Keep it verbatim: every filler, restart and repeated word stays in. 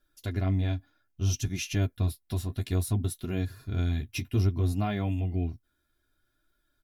Instagramie, że rzeczywiście to, to są takie osoby, z których ci, którzy go znają, mogą